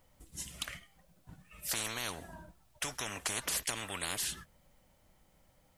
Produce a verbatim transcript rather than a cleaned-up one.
Fill meu, tu com que ets tan bonàs!